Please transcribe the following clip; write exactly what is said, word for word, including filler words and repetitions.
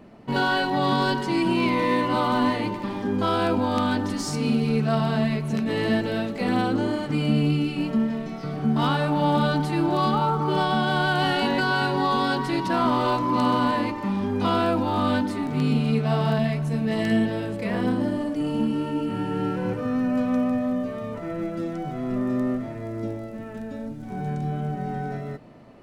I want to hear like, I want to see like the men of Galilee. I want to walk like, I want to talk like, I want to be like the men of Galilee.